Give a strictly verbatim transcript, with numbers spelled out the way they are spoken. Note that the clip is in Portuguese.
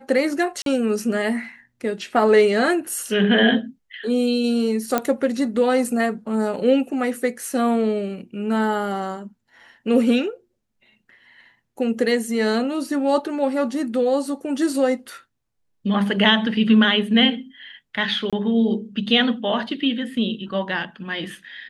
três gatinhos, né? Que eu te falei antes. Aham. E só que eu perdi dois, né? Ah, Um com uma infecção na no rim, com treze anos, e o outro morreu de idoso com dezoito. Nossa, gato vive mais, né? Cachorro, pequeno porte, vive assim, igual gato, mas